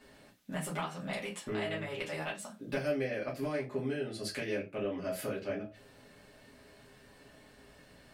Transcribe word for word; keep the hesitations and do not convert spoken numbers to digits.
men så bra som möjligt. Mm. Är det möjligt att göra det så? Det här med att vara en kommun som ska hjälpa de här företagen.